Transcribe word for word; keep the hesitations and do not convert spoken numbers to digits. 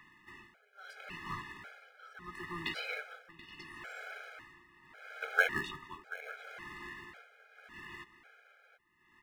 The rivers are close.